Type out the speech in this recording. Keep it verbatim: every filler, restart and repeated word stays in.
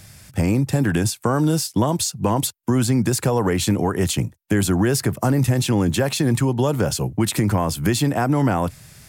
Pain, tenderness, firmness, lumps, bumps, bruising, discoloration, or itching. There's a risk of unintentional injection into a blood vessel, which can cause vision abnormality.